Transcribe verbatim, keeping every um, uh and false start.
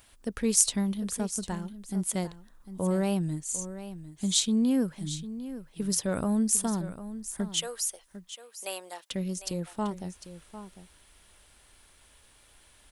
The priest turned himself about and said, Oremus, and she knew him. He was her own son, her Joseph, named after his dear father.